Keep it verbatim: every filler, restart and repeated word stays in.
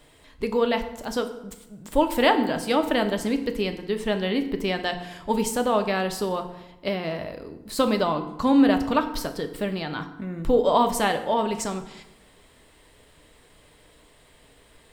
Det går lätt, alltså folk förändras. Jag förändras i mitt beteende, du förändrar i ditt beteende. Och vissa dagar så, eh, som idag, kommer det att kollapsa typ för den ena. Mm. På, av så här, av liksom...